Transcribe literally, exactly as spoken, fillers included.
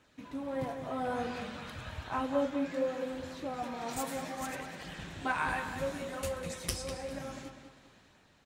doing, um, I will be doing some uh, hoverboard, but I really don't want to right now.